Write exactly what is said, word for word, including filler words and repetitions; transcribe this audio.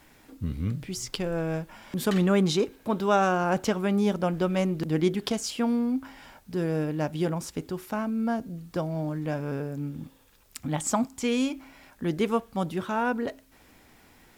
Mmh. Puisque nous sommes une O N G, on doit intervenir dans le domaine de, de l'éducation, de la violence faite aux femmes, dans le, la santé, le développement durable.